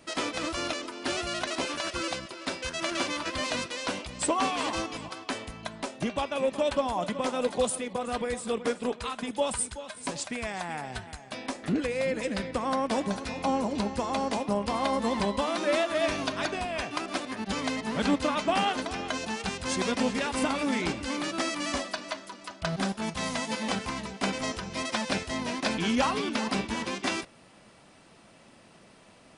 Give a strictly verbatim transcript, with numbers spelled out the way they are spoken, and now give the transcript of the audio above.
Din partea lui Toto, din partea lui Costi, din partea băieților pentru Adi Boss, să știe. Haide! Pentru Traban și pentru viața lui. Ia-l!